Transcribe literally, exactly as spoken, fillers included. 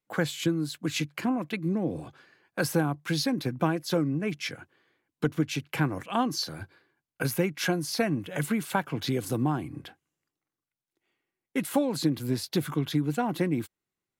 questions which it cannot ignore as they are presented by its own nature, but which it cannot answer as they transcend every faculty of the mind. It falls into this difficulty without any